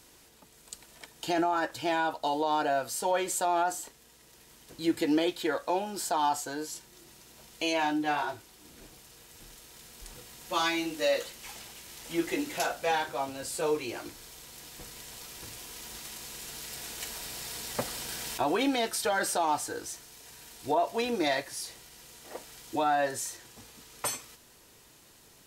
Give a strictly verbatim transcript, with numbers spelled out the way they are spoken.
cannot have a lot of soy sauce. You can make your own sauces and uh, find that you can cut back on the sodium. Now we mixed our sauces. What we mixed was